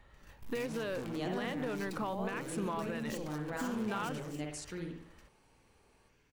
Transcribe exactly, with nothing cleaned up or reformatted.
There's a landowner called Maximov in it. Not next street.